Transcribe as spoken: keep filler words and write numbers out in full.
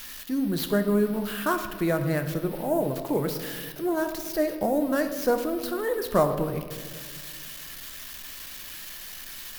You, Miss Gregory, will have to be on hand for them all, of course, and will have to stay all night several times, probably.